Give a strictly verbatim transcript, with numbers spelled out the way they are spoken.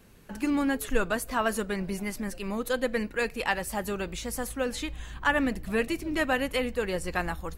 ადგილმონაცვლეობას თავაზობენ ბიზნესმენს კი მოუწოდებენ პროექტი არა საძოვრების შესასვლელში, არამედ გვერდით მდებარე ტერიტორიაზე განახორციელოს.